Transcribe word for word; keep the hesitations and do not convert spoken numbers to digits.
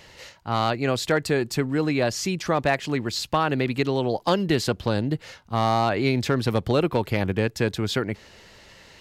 uh, you know, start to, to really uh, see Trump actually respond and maybe get a little undisciplined uh, in terms of a political candidate to, to a certain extent.